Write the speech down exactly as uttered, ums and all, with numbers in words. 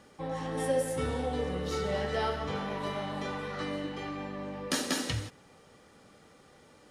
заснули вже давно.